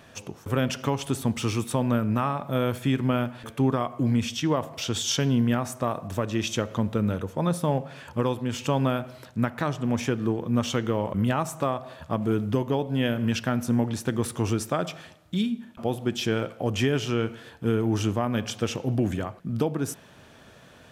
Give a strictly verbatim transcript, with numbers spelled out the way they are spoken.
kosztów. Wręcz koszty są przerzucone na firmę, która umieściła w przestrzeni miasta dwadzieścia kontenerów. One są rozmieszczone na każdym osiedlu naszego miasta, aby dogodnie mieszkańcy mogli z tego skorzystać i pozbyć się odzieży używanej czy też obuwia. Dobry